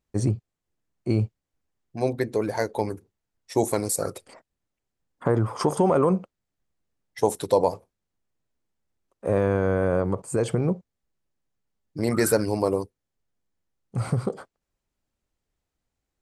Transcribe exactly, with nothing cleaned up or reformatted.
زي ايه؟ ممكن تقول لي حاجة كوميدي. شوف انا ساعتها. حلو، شفت هوم الون؟ شفته طبعا. آه، ما بتزهقش منه؟ مين بيزهق من هوم الون؟